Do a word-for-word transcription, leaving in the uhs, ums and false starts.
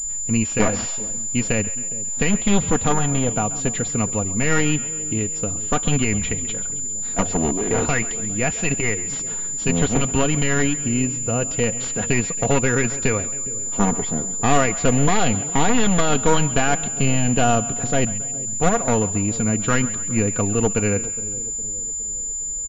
And he said, he said, "Thank you for telling me about Citrus and a Bloody Mary. It's a fucking game changer." Absolutely it is. Like, yes it is. Citrus mm-hmm. and a Bloody Mary is the tits. That is all there is to it. one hundred percent. All right, so mine. I am uh, going back and, uh, because I bought all of these and I drank like a little bit at a